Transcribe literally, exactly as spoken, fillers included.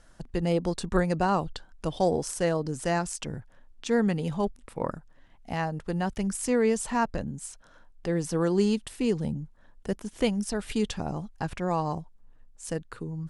been able to bring about the wholesale disaster Germany hoped for, and when nothing serious happens, there is a relieved feeling that the things are futile after all, said Kuhn.